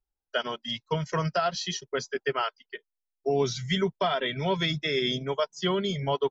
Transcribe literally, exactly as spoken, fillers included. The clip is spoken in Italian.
di confrontarsi su queste tematiche o sviluppare nuove idee e innovazioni in modo